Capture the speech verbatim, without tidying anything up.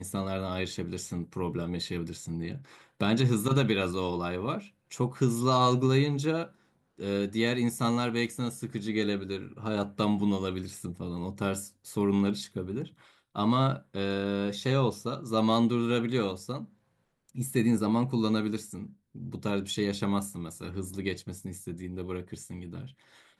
İnsanlardan ayrışabilirsin, problem yaşayabilirsin diye. Bence hızda da biraz o olay var. Çok hızlı algılayınca e, diğer insanlar belki sana sıkıcı gelebilir, hayattan bunalabilirsin falan. O tarz sorunları çıkabilir. Ama e, şey olsa, zaman durdurabiliyor olsan istediğin zaman kullanabilirsin. Bu tarz bir şey yaşamazsın mesela. Hızlı geçmesini istediğinde bırakırsın gider.